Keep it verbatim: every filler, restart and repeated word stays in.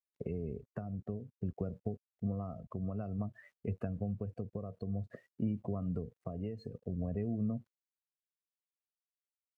eh, tanto el cuerpo como, la, como el alma están compuestos por átomos y cuando fallece o muere uno,